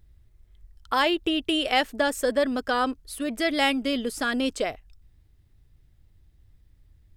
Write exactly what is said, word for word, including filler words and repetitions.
आई. T. T. F. दा सदर मकाम Switzerland दे Lausanne च ऐ।